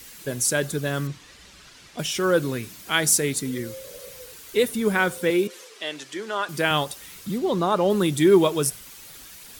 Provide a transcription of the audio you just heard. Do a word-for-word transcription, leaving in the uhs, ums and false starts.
then said to them, "Assuredly, I say to you, if you have faith and do not doubt, you will not only do what was